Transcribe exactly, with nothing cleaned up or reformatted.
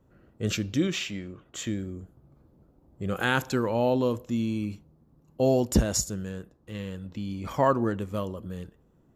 introduce you to, you know, after all of the Old Testament and the hardware development